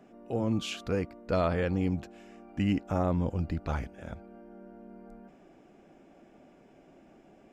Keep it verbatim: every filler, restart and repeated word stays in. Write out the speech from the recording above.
und streckt daher, nehmt die Arme und die Beine.